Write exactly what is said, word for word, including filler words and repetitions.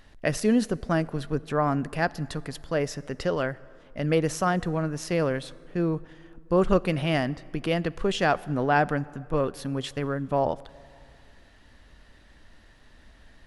As soon as the plank was withdrawn, the captain took his place at the tiller and made a sign to one of the sailors, who, boat-hook in hand, began to push out from the labyrinth of boats in which they were involved.